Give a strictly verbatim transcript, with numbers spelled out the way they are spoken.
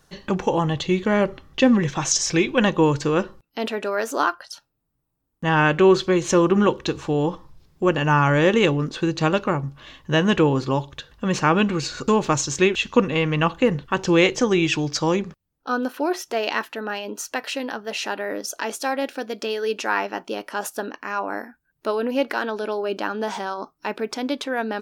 and put on her tea ground. Generally fast asleep when I go to her. And her door is locked? Nah, door's very seldom locked at four. Went an hour earlier once with a telegram, and then the door was locked. And Miss Hammond was so fast asleep she couldn't hear me knocking. Had to wait till the usual time. On the fourth day after my inspection of the shutters, I started for the daily drive at the accustomed hour. But when we had gone a little way down the hill, I pretended to remember